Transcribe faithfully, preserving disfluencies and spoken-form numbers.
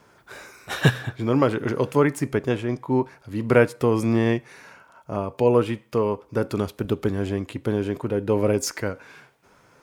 že normálne, že, že otvoriť si peňaženku, vybrať to z nej a položiť to, dať to naspäť do peňaženky, peňaženku dať do vrecka.